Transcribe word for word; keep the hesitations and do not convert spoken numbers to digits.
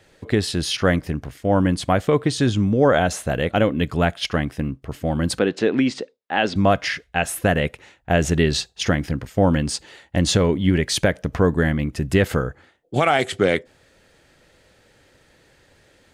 Focus is strength and performance. My focus is more aesthetic. I don't neglect strength and performance, but it's at least as much aesthetic as it is strength and performance. And so you would expect the programming to differ. What I expect